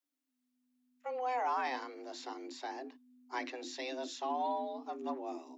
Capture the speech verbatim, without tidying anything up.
From where I am, the sun said, I can see the soul of the world.